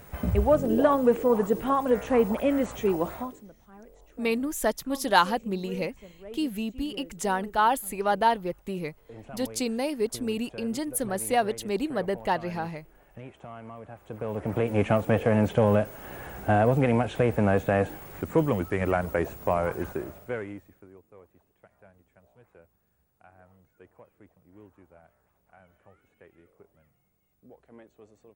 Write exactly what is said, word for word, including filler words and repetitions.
It wasn't long before the Department of Trade and Industry were hot on the pirates. ਮੈਨੂੰ ਸੱਚਮੁੱਚ ਰਾਹਤ ਮਿਲੀ ਹੈ ਕਿ ਵੀਪੀ ਇੱਕ ਜਾਣਕਾਰ ਸੇਵਾਦਾਰ ਵਿਅਕਤੀ ਹੈ ਜੋ ਚੇਨਈ ਵਿੱਚ ਮੇਰੀ ਇੰਜਨ ਸਮੱਸਿਆ ਵਿੱਚ ਮੇਰੀ ਮਦਦ ਕਰ ਰਿਹਾ ਹੈ। Each time I would have to build a complete new transmitter and install it. Uh, I wasn't getting much sleep in those days. The problem with being a land-based supplier is that it's very easy for the authorities to track down your transmitter, and they quite frequently will do that and confiscate the equipment. What commenced was a sort of